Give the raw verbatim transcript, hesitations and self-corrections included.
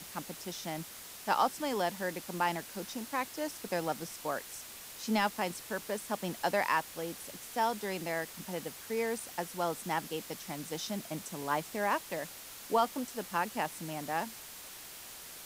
competition that ultimately led her to combine her coaching practice with her love of sports. She now finds purpose helping other athletes excel during their competitive careers, as well as navigate the transition into life thereafter. Welcome to the podcast, Amanda.